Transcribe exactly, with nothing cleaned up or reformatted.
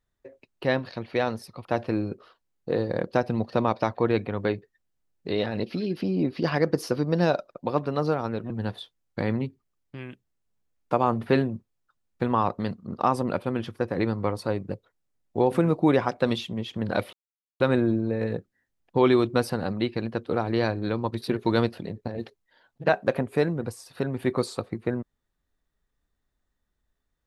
كام خلفيه عن الثقافه بتاعت ال... آه، بتاعت المجتمع بتاع كوريا الجنوبيه. يعني في في في حاجات بتستفيد منها بغض النظر عن الفيلم نفسه، فاهمني؟ مم. طبعا فيلم فيلم ع- من من اعظم الافلام اللي شفتها تقريبا باراسايت ده. وهو فيلم كوري حتى، مش مش من افلام ال- هوليوود مثلا، امريكا اللي انت بتقول عليها اللي هم بيصرفوا جامد في الانتاج. لا، ده كان فيلم، بس فيلم فيه قصه، فيه فيلم